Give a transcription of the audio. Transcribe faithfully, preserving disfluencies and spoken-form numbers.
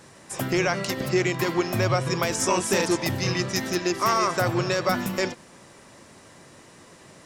Here I keep hearing they will never see my sunset. So be ability till they finish, I will never empty.